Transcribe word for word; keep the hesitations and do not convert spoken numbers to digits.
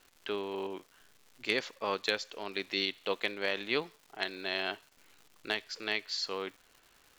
to give or just only the token value, and uh, next next so it